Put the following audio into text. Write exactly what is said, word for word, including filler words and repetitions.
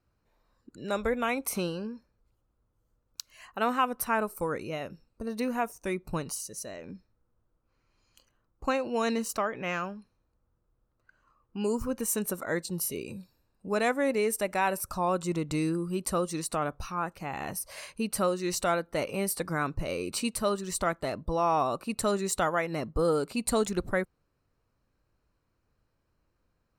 Number nineteen. I don't have a title for it yet, but I do have three points to say. Point one is start now. Move with a sense of urgency. Whatever it is that God has called you to do, he told you to start a podcast. He told you to start that Instagram page. He told you to start that blog. He told you to start writing that book. He told you to pray.